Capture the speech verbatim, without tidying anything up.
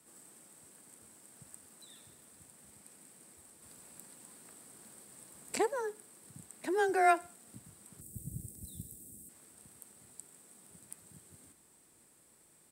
Come on. Come on, girl.